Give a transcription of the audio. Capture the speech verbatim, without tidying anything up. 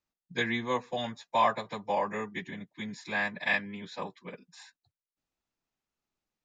The river forms part of the border between Queensland and New South Wales.